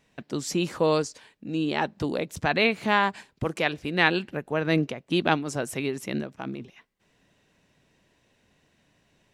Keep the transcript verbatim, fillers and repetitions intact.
a tus hijos ni a tu expareja, porque al final recuerden que aquí vamos a seguir siendo familia.